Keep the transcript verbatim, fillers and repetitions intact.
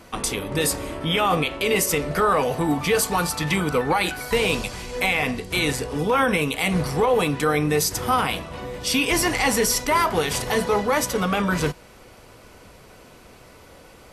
to. This young, innocent girl who just wants to do the right thing and is learning and growing during this time. She isn't as established as the rest of the members of